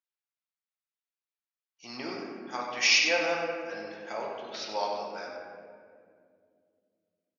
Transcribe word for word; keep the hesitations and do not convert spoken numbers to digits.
He knew how to shear them and how to slaughter them.